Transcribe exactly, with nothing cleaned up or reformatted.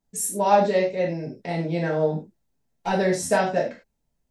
logic and, and, you know, other stuff that